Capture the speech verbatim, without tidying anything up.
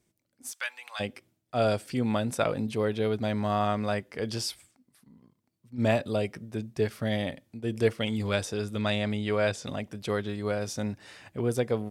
spending like a few months out in Georgia with my mom. Like I just met like the different the different U S's, the Miami U S and like the Georgia U S, and it was like a